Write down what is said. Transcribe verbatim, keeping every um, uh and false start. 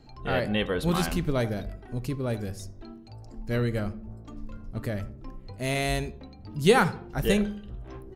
Yeah, All right, neighbor's We'll mine. just keep it like that. We'll keep it like this. There we go. Okay. And yeah, I yeah. think